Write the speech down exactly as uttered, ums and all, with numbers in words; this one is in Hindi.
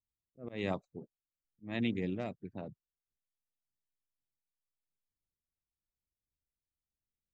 तो भाई आपको, मैं नहीं खेल रहा आपके साथ।